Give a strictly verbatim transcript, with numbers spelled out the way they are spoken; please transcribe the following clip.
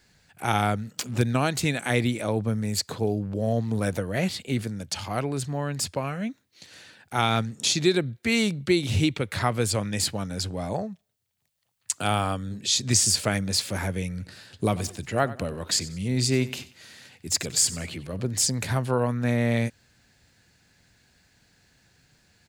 Um, the nineteen eighty album is called Warm Leatherette. Even the title is more inspiring. Um, she did a big, big heap of covers on this one as well. Um, she, this is famous for having Love is the Drug by Roxy Music. It's got a Smokey Robinson cover on there.